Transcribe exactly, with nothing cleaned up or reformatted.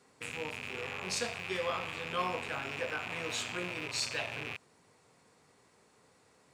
Fourth gear. In second gear, what happens in a normal car, you get that real spring in its step, and